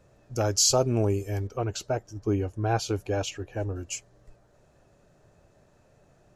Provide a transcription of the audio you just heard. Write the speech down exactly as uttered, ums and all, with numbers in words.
Died suddenly and unexpectedly of massive gastric hemorrhage.